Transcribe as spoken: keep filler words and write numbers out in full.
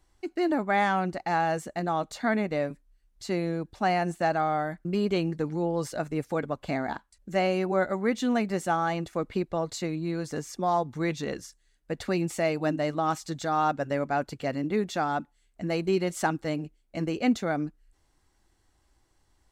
They've been around as an alternative to plans that are meeting the rules of the Affordable Care Act. They were originally designed for people to use as small bridges between, say, when they lost a job and they were about to get a new job, and they needed something in the interim.